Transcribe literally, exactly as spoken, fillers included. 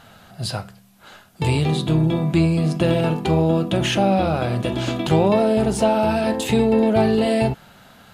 sagt. Willst du bis der Tod euch scheidet, treuer seid für alle